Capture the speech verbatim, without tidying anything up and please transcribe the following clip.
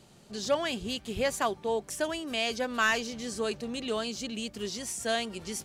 João Henrique ressaltou que são em média mais de dezoito milhões de litros de sangue